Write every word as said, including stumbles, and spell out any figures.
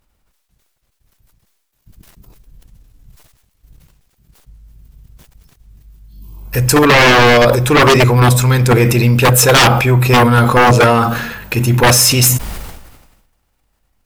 E tu lo, e tu lo vedi come uno strumento che ti rimpiazzerà più che una cosa che ti può assistere.